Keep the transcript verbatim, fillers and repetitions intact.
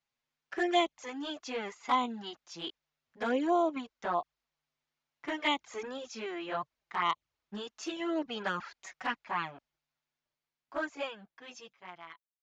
くがつにじゅうさんにち土曜日とくがつにじゅうよっか日曜日のふつかかん、午前くじから